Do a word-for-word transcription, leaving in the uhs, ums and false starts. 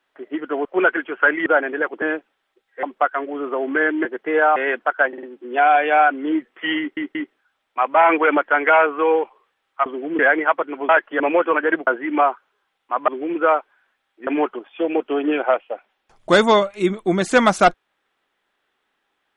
Hivyo tukula kilichosalia anaendelea kute mpaka nguzo za umeme tetea mpaka nyaya, miti, mabango ya matangazo azungumza. Yani hapa tunapozaki ya moto wanajaribu kazima mazungumza ya moto, sio moto wenyewe hasa. Kwa hivyo umesema saa